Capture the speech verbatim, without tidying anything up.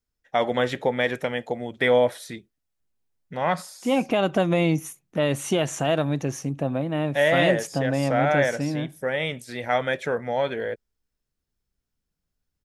Algumas de comédia também, como The Office. Tinha Nossa, aquela também, é, C S I era muito assim também, né? é, Friends também é muito C S I era assim, assim, né? Friends e How I Met Your Mother.